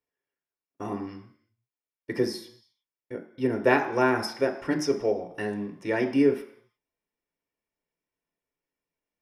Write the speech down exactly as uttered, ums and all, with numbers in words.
Um, because, uh, you know, that last that principle and the idea of